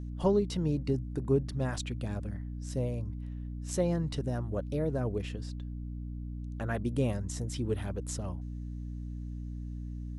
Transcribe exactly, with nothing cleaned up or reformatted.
Holy to me did the good master gather, saying, Say unto them whate'er thou wishest. And I began, since he would have it so.